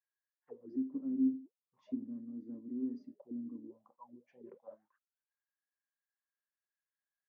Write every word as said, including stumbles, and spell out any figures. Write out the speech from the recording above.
yavuze ko ari inshingano za buri wese kubungabunga umuco nyarwanda